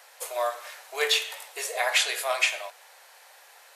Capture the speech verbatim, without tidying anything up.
form, which is actually functional.